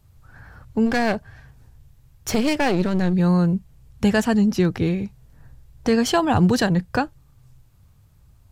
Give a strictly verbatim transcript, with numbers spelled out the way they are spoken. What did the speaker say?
뭔가 재해가 일어나면 내가 사는 지역에 내가 시험을 안 보지 않을까?